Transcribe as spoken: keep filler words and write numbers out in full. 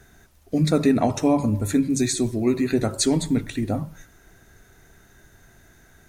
Unter den Autoren befinden sich sowohl die Redaktionsmitglieder